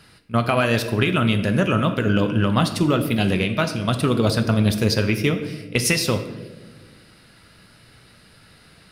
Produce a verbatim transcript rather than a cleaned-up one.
no acaba de descubrirlo ni entenderlo, ¿no? Pero lo, lo más chulo al final de Game Pass, y lo más chulo que va a ser también este servicio, es eso.